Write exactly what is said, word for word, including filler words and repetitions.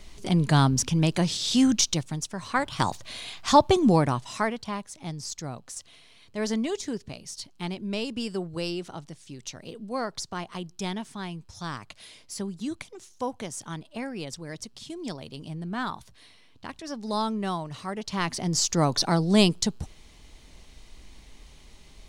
and gums can make a huge difference for heart health, helping ward off heart attacks and strokes. There is a new toothpaste, and it may be the wave of the future. It works by identifying plaque, so you can focus on areas where it's accumulating in the mouth. Doctors have long known heart attacks and strokes are linked to